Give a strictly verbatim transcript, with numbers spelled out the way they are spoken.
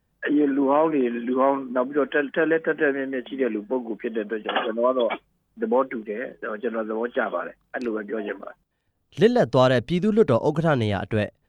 အရင်လူဟောင်းတွေလူဟောင်းနောက်ပြီးတော့တက်တက်လက်တက်တက်မြင့်မြင့်ကြီးတဲ့လူပုံကူဖြစ်တဲ့အတွက်ကြောင့်ကျွန်တော်ကတော့သဘောတူတယ်ကျွန်တော်သဘောကျပါတယ်အဲ့လိုပဲပြောချင်ပါတယ်လစ်လက်သွားတဲ့ပြည်သူ့လွှတ်တော်ဥက္ကဋ္ဌနေရာအတွက်